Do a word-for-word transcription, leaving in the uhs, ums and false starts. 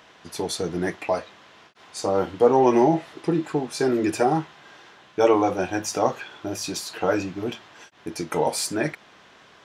it's also the neck plate. So, but all in all, pretty cool sounding guitar. Gotta love that headstock, that's just crazy good. It's a gloss neck.